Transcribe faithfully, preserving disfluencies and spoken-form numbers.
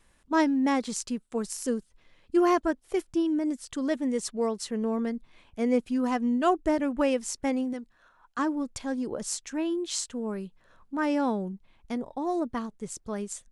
My Majesty, forsooth, you have but fifteen minutes to live in this world, Sir Norman, and if you have no better way of spending them, I will tell you a strange story, my own, and all about this place.